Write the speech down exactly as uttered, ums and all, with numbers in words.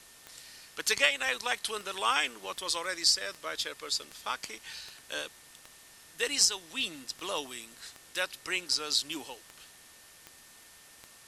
But again, I would like to underline what was already said by Chairperson Faki. Uh, there is a wind blowing that brings us new hope.